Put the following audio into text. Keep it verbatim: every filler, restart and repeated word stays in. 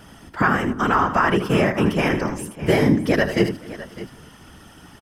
Prime on all body care and candles. Then get a fifty.